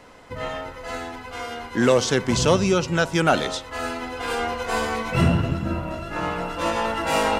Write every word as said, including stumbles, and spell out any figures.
Los episodios nacionales.